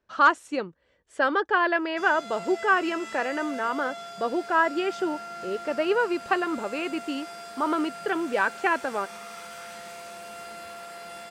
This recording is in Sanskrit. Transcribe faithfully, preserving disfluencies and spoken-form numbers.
हास्यम्। समकालमेव बहुकार्यं करणं नाम बहुकार्येषु एकदैव विफलं भवेदिति मम मित्रं व्याख्यातवान्।